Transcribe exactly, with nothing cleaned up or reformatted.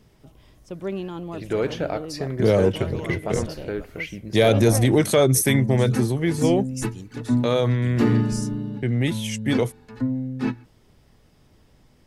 Die deutsche Aktiengesellschaft im Spannungsfeld verschiedenster... Ja, also die Ultra-Instinkt-Momente sowieso. Ähm, für mich spielt auf